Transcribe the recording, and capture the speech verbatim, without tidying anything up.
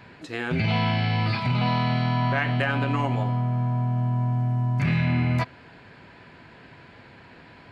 ten. Back down to normal.